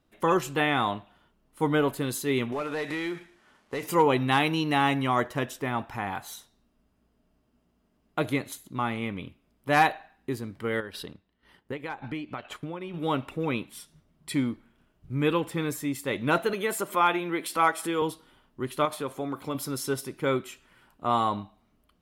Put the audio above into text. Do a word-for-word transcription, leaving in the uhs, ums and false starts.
first down for Middle Tennessee. And what do they do? They throw a ninety-nine-yard touchdown pass against Miami. That is embarrassing. They got beat by twenty-one points to Middle Tennessee State. Nothing against the Fighting Rick Stockstill. Rick Stockstill, former Clemson assistant coach. Um,